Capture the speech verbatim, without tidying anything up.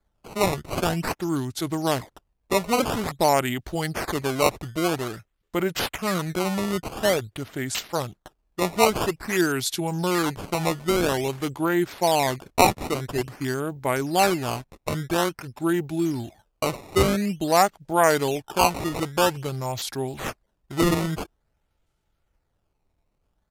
front bends through to the right. The horse's body points to the left border, but it's turned only its head to face front. The horse appears to emerge from a veil of the gray fog, accented here by lilac and dark gray-blue. A thin black bridle crosses above the nostrils, then